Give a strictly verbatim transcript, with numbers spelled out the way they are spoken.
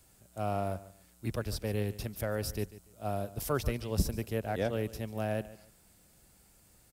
Uh, we participated. Tim Ferriss did uh, the first AngelList Syndicate, actually, yeah. Tim led.